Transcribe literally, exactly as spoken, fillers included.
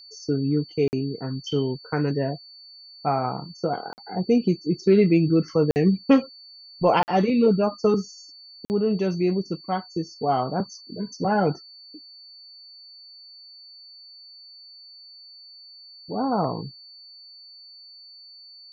to U K and to Canada. Uh, so I, I think it's it's really been good for them. But I, I didn't know doctors wouldn't just be able to practice. Wow, that's that's wild. Wow.